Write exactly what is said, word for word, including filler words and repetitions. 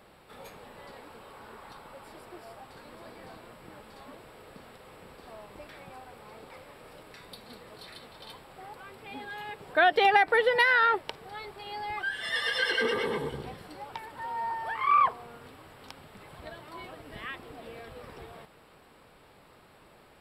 Go, Taylor, prison now! Come on, Taylor!